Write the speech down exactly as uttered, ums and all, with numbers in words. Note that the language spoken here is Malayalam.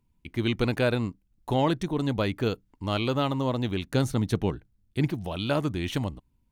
ബൈക്ക് വിൽപ്പനക്കാരൻ ക്വാളിറ്റി കുറഞ്ഞ ബൈക്ക് നല്ലതാണെന്ന് പറഞ്ഞ് വിൽക്കാൻ ശ്രമിച്ചപ്പോൾ എനിക്ക് വല്ലാതെ ദേഷ്യം വന്നു.